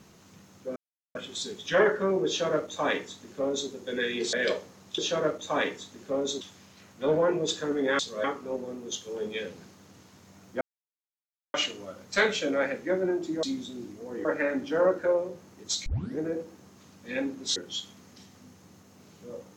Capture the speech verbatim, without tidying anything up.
Verse six. Jericho was shut up tight because of the Bnei Yisrael. Shut up tight because of no one was coming out, no one was going in. Joshua, attention, I have given into your season your hand Jericho, its given it, and the sirs.